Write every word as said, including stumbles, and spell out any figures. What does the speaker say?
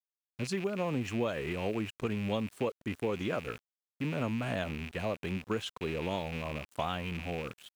As he went on his way, always putting one foot before the other, he met a man galloping briskly along on a fine horse.